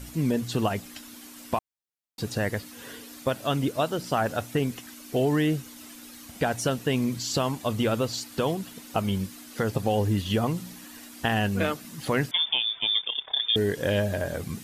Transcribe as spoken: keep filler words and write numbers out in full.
meant to like attack us. But on the other side, I think Ori got something some of the others don't. I mean, first of all, he's young, and yeah. for instance, um,